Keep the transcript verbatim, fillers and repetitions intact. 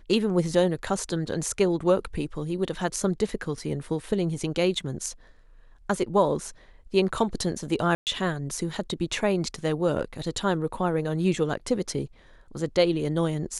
Even with his own accustomed and skilled workpeople, he would have had some difficulty in fulfilling his engagements. As it was, the incompetence of the Irish hands, who had to be trained to their work at a time requiring unusual activity, was a daily annoyance.